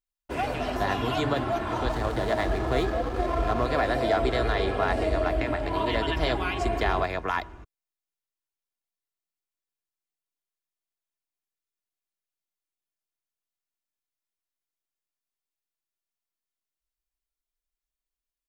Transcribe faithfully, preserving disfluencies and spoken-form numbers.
tại thành phố Hồ Chí Minh, chúng tôi sẽ hỗ trợ giao hàng miễn phí. Cảm ơn các bạn đã theo dõi video này và hẹn gặp lại các bạn ở những video tiếp theo. Xin chào và hẹn gặp lại.